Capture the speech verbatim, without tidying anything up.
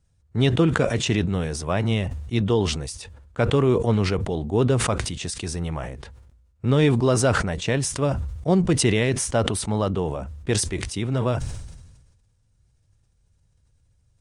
Не только очередное звание и должность, которую он уже полгода фактически занимает, но и в глазах начальства он потеряет статус молодого, перспективного,